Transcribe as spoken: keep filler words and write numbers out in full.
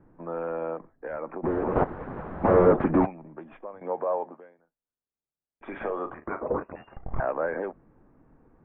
Uh, ja, dan proberen we uh, te doen. Een beetje spanning opbouwen op de benen. Het is zo dat ja, wij heel